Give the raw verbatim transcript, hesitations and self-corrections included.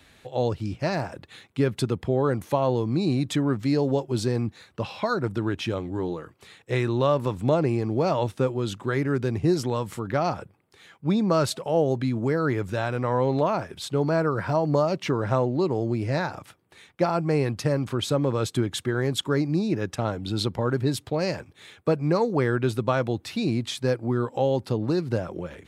all he had, give to the poor, and follow me, to reveal what was in the heart of the rich young ruler, a love of money and wealth that was greater than his love for God. We must all be wary of that in our own lives, no matter how much or how little we have. God may intend for some of us to experience great need at times as a part of his plan, but nowhere does the Bible teach that we're all to live that way.